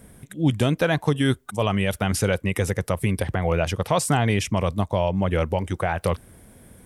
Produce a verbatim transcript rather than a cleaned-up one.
úgy döntenek, hogy ők valamiért nem szeretnék ezeket a fintech megoldásokat használni, és maradnak a magyar bankjuk által